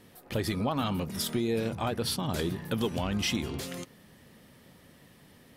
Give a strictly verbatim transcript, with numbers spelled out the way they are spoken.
placing one arm of the spear either side of the wine shield.